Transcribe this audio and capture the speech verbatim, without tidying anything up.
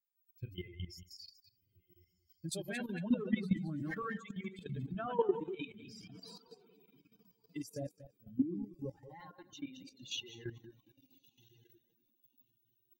to the atheists. And so, family, one of the reasons we're encouraging you to know the atheists is that you will have a chance to share your